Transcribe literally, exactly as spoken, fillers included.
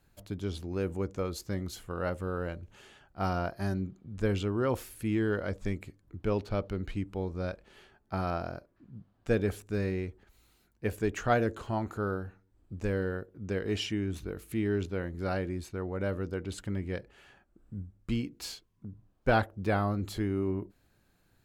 to just live with those things forever. And uh, and there's a real fear, I think, built up in people that uh, that if they if they try to conquer their their issues, their fears, their anxieties, their whatever, they're just going to get beat back down to